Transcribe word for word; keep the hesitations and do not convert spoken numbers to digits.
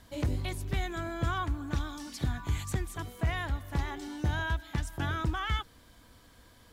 It's been a long, long time since I felt that love has found my